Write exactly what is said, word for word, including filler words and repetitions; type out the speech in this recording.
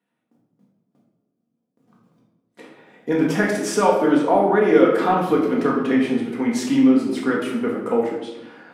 In the text itself, there is already a conflict of interpretations between schemas and scripts from different cultures.